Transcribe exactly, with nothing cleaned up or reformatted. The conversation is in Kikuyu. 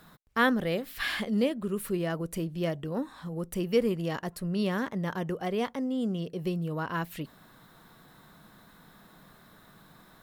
AMREF nĩ ngurubu ya gũteithia andũ, gũteithĩrĩria atumia na andũ arĩa anini thĩinĩ wa Afrika.